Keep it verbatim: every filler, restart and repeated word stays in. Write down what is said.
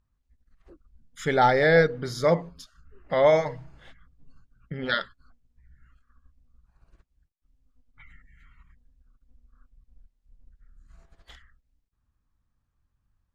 في الأعياد بالظبط. اه يعني